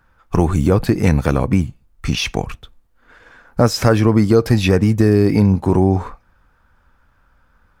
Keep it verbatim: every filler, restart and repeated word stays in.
روحیات انقلابی پیش برد. از تجربیات جدید این گروه